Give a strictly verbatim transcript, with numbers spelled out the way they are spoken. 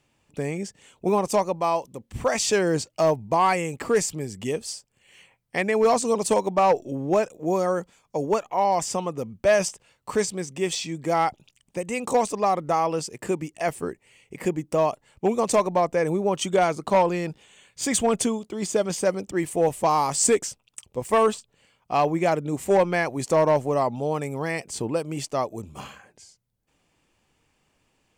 things. We're going to talk about the pressures of buying Christmas gifts. And then we're also going to talk about what were or what are some of the best Christmas gifts you got that didn't cost a lot of dollars. It could be effort. It could be thought. But we're going to talk about that. And we want you guys to call in six one two, three seven seven, three four five six. But first, uh, we got a new format. We start off with our morning rant. So let me start with mine.